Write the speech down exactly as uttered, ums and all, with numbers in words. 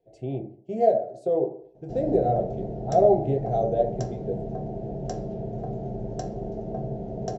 team. He had, so the thing that I don't get, I don't get how that could be the